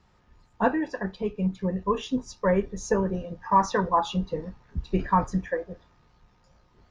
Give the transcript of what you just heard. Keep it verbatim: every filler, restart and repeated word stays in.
Others are taken to an Ocean Spray facility in Prosser, Washington, to be concentrated.